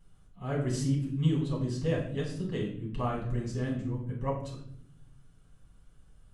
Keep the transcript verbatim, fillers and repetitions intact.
"I received news of his death yesterday," replied Prince Andrew abruptly.